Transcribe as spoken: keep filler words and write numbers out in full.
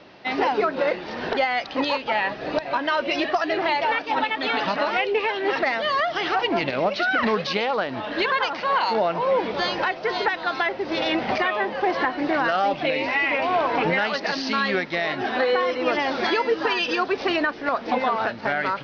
Yeah, can you, yeah. I know, but you've got a new hair. Can I get one of yours? Have I? New hair as well? Yeah. I haven't, you know. I've just put more gel in. You've had it cut? Go on. Oh, I just about got both of you in. Go down to Chris and do it. Lovely. Nice to see you again. Really well. You'll be seeing, you'll be seeing us lots until September.